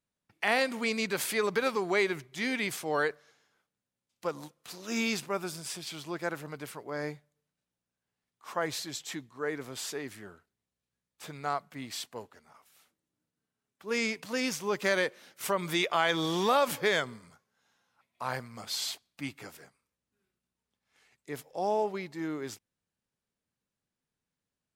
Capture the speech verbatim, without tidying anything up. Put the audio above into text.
and we need to feel a bit of the weight of duty for it. But please, brothers and sisters, look at it from a different way. Christ is too great of a Savior to not be spoken of. Please, please look at it from the I love him, I must speak of him. If all we do is